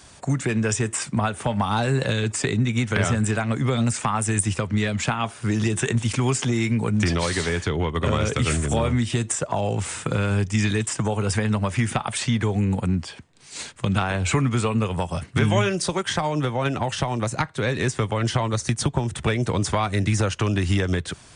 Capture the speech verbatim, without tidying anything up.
Gut, wenn das jetzt mal formal äh, zu Ende geht, weil ja. das ja eine sehr lange Übergangsphase ist. Ich glaube, Miriam Schaaf will jetzt endlich loslegen. Und die neu gewählte Oberbürgermeisterin. Äh, ich freue genau. mich jetzt auf äh, diese letzte Woche. Das werden nochmal viel Verabschiedungen und von daher schon eine besondere Woche. Wir mhm. wollen zurückschauen, wir wollen auch schauen, was aktuell ist. Wir wollen schauen, was die Zukunft bringt, und zwar in dieser Stunde hier mit